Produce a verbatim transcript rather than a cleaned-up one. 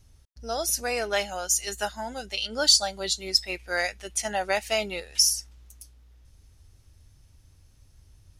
Los Realejos is the home of the English-language newspaper "The Tenerife News".